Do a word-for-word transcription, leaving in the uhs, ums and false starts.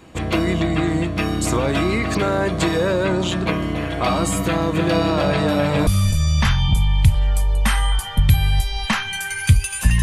Пыли своих надежд оставляя.